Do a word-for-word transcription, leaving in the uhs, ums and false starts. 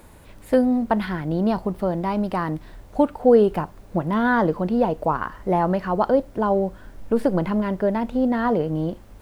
ซึ่งปัญหานี้เนี่ยคุณเฟิร์นได้มีการพูดคุยกับหัวหน้าหรือคนที่ใหญ่กว่าแล้วไหมคะว่าเอ้ยเรารู้สึกเหมือนทำงานเกินหน้าที่นะหรืออย่างนี้